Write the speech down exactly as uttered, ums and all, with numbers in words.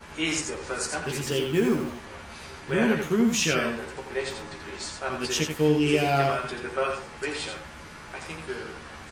is the first country. This is a new, new and improved show. The population decrease. The Chick Foley uh, the birth ratio. I think. Uh,